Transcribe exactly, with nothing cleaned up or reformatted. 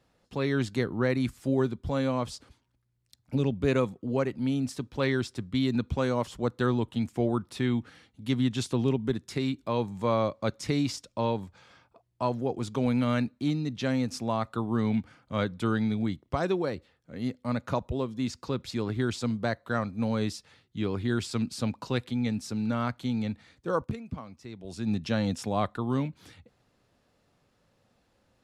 players get ready for the playoffs, a little bit of what it means to players to be in the playoffs, what they're looking forward to, give you just a little bit of, ta- of uh, a taste of of what was going on in the Giants locker room uh, during the week. By the way, on a couple of these clips, you'll hear some background noise. You'll hear some some clicking and some knocking, and there are ping pong tables in the Giants locker room.